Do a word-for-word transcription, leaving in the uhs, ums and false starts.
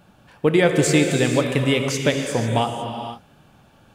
What do you have to say to them? What can they expect from Bart?